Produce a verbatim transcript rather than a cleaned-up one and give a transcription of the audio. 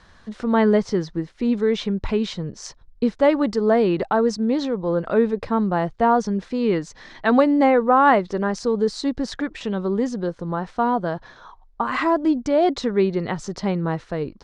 for my letters with feverish impatience. If they were delayed, I was miserable and overcome by a thousand fears, and when they arrived and I saw the superscription of Elizabeth or my father, I hardly dared to read and ascertain my fate.